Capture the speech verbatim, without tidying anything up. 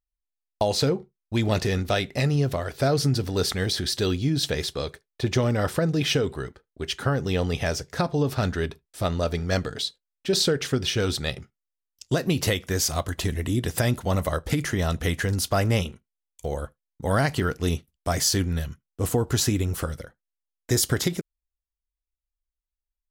Also, we want to invite any of our thousands of listeners who still use Facebook to join our friendly show group, which currently only has a couple of hundred fun-loving members. Just search for the show's name. Let me take this opportunity to thank one of our Patreon patrons by name, or, more accurately, by pseudonym, before proceeding further. This particular